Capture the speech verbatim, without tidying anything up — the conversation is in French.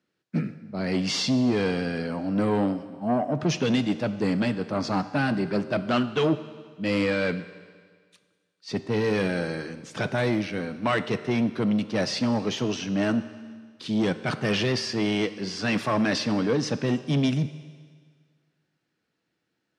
Ben, ici, euh, on a, on, on peut se donner des tapes des mains de temps en temps, des belles tapes dans le dos, mais euh, c'était euh, une stratège marketing, communication, ressources humaines qui euh, partageait ces informations-là. Elle s'appelle Émilie